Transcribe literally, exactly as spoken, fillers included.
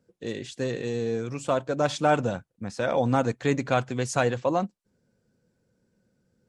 e, işte e, Rus arkadaşlar da mesela onlar da kredi kartı vesaire falan